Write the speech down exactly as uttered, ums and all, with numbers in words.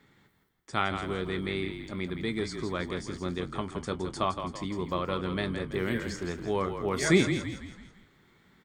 times where they may, I mean, the biggest clue, I guess, is when they're comfortable talking to you about other men that they're interested in or, or seeing.